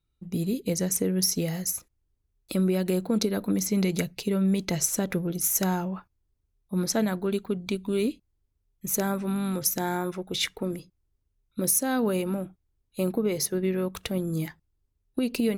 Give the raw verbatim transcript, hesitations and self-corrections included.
bbiri eza Celsius. Embuyaga ekuntira ku misinde gya kilomita ssatu buli ssaawa. Omusana guli ku diguli nsanvu mu musanvu ku kikumi. Mu ssaawa emu enkuba esuubirwa okutonnya. Wiiki